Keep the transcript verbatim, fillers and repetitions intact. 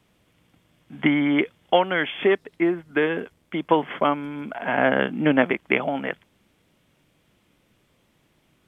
the ownership is the people from uh, Nunavik. They own it.